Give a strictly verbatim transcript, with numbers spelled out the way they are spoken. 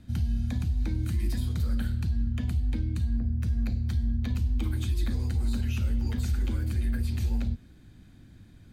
Видите, вот так. Покачайте головой, заряжай блок, скрывает века тепло.